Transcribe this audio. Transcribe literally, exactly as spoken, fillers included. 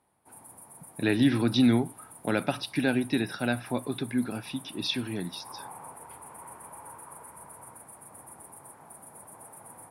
Les livres d'Hinault ont la particularité d'être à la fois autobiographiques et surréalistes.